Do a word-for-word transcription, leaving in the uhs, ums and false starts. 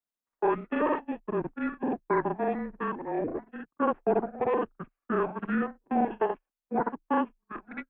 Ayer te pido perdón de la única forma que se abriendo las puertas de mi